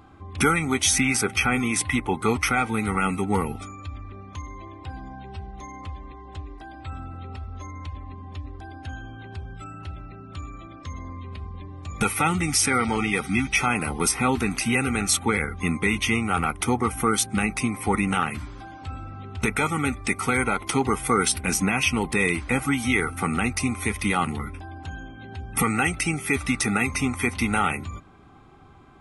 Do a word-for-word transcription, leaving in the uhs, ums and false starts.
during which seas of Chinese people go traveling around the world. The founding ceremony of New China was held in Tiananmen Square in Beijing on October first, nineteen forty-nine. The government declared October first as National Day every year from nineteen fifty onward. From nineteen fifty to nineteen fifty-nine,